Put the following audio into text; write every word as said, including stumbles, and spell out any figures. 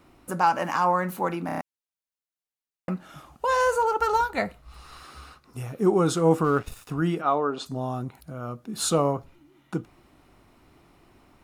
about an hour and forty minutes. Was a little bit longer. Yeah, it was over three hours long. Uh, so the